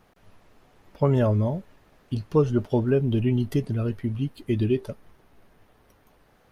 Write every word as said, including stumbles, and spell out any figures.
Premièrement, il pose le problème de l'unité de la République et de l'État.